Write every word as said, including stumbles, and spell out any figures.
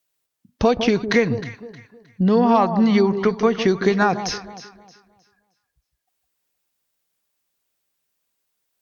På kjøkken. Nå har den gjort det på kjøkkenet.